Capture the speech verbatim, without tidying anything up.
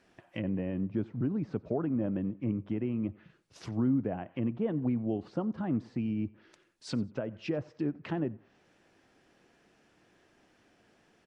and then just really supporting them in, in getting through that. And again, we will sometimes see some digestive kind of